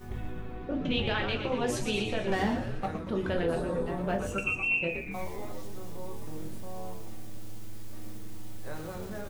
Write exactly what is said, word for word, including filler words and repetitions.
उतनी गाने को बस फील करना है, ठुमका लगा देना है बस।